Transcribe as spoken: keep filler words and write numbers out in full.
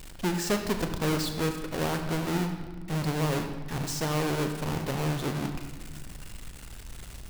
He accepted the place with alacrity and delight at a salary of five dollars a week.